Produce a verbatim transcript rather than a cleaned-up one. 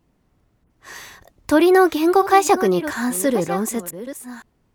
鳥の言語解釈に関する論説。